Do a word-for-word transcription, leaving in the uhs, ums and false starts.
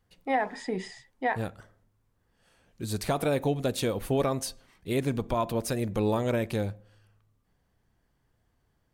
Ja, precies. Ja. ja. Dus het gaat er eigenlijk om dat je op voorhand eerder bepaalt wat zijn hier belangrijke